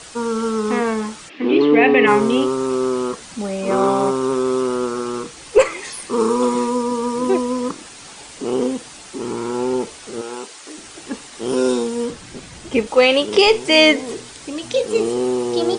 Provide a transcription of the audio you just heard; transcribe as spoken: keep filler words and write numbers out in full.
Uh, he's rubbing on me. Well. Give Granny kisses. Give me kisses. Give me